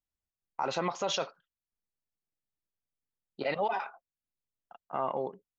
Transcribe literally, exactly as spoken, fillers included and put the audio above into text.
علشان ما اخسرش اكتر. يعني هو اه، قول.